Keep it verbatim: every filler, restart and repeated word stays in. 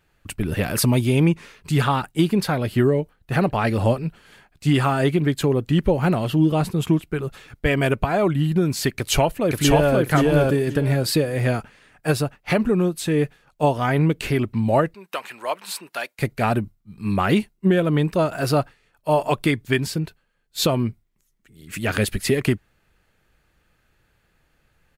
spillet her. Altså Miami, de har ikke en Tyler Hero, det han har brækket hånden. De har ikke en Victor Oladipo, han er også ude resten af slutspillet. Bam Adebayo lignede en sæk kartofler i flere kampe af den her serie her. Altså, han blev nødt til at regne med Caleb Martin, Duncan Robinson, der ikke kan garde mig, mere eller mindre, altså, og, og Gabe Vincent, som jeg respekterer Gabe.